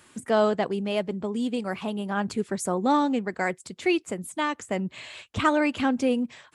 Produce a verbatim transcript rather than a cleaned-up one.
go that we may have been believing or hanging on to for so long in regards to treats and snacks and calorie counting.